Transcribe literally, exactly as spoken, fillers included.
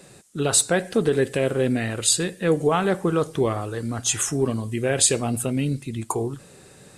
L'aspetto delle terre emerse è uguale a quello attuale, ma ci furono diversi avanzamenti di colture